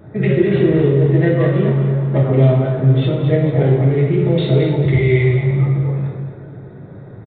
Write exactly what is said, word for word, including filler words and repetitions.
Quindi felice di tenervi aquí bajo la conducción técnica del primer equipo. Sabemos que